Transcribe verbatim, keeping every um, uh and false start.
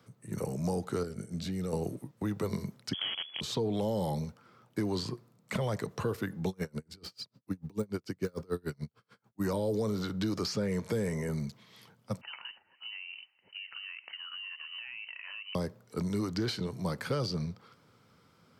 you know, Mocha and Gino, we've been together so long, it was kind of like a perfect blend. It just, we blended together and we all wanted to do the same thing. And I th- like a new addition of my cousin,